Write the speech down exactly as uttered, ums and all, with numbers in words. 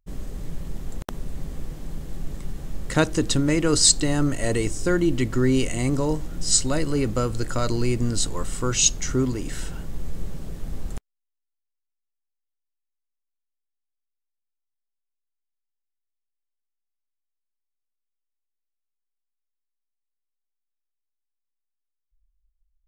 Cut the tomato stem at a thirty degree angle, slightly above the cotyledons or first true leaf.